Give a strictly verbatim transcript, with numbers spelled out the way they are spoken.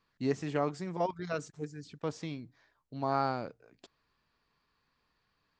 E esses jogos envolvem, às vezes, tipo assim, uma.